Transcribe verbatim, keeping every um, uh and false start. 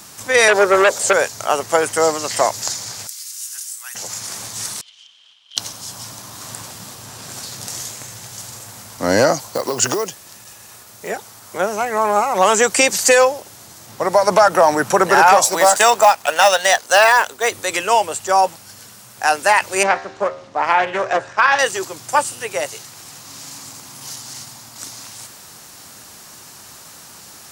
Be able to look through it as opposed to over the top. There you are. That looks good. Yeah, well, nothing wrong with that. As long as you keep still. What about the background? We put a bit now, across the we've back? We've still got another net there. A great big enormous job. And that we have to put behind you as high as you can possibly get it.